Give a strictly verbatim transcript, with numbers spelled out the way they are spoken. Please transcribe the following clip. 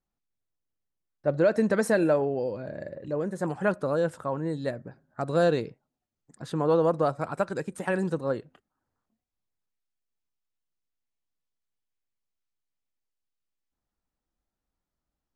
طب دلوقتي انت مثلا لو لو انت سمحوا لك تغير في قوانين اللعبه هتغير ايه؟ عشان الموضوع ده برضه أعت- اعتقد اكيد في حاجه لازم تتغير.